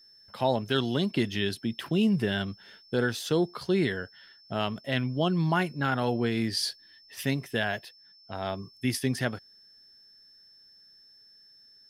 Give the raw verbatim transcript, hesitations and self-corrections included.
call them, they're linkages between them that are so clear. Um, and one might not always think that um, these things have a